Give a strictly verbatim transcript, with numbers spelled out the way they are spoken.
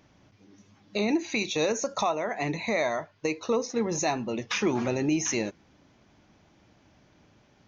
In features, color, and hair they closely resembled true Melanesians.